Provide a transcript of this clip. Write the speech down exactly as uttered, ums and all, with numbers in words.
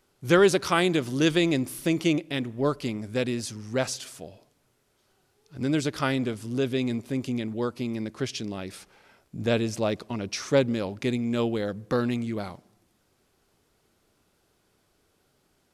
There is a kind of living and thinking and working that is restful. And then there's a kind of living and thinking and working in the Christian life that is like on a treadmill, getting nowhere, burning you out.